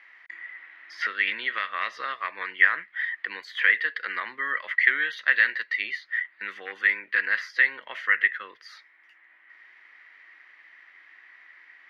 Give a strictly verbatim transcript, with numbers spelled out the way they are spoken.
Srinivasa Ramanyan demonstrated a number of curious identities involving the nesting of radicals.